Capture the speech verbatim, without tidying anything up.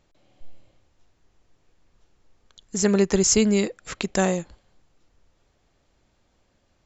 землетрясение в китае